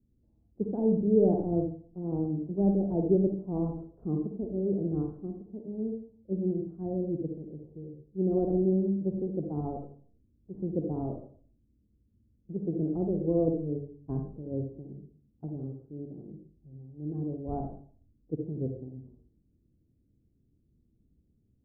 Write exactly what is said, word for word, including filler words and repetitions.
this idea of um, whether I give a talk competently or not competently is an entirely different issue. You know what I mean? This is about, this is about, this is an otherworldly aspiration around freedom, you know, no matter what the conditions.